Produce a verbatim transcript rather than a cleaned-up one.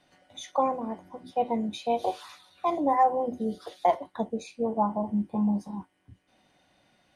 Acku nɛerḍeɣ kra n ucerrig ad nemɛawen deg-k ad iqdec Yuba ɣur-nteɣ Meẓyan.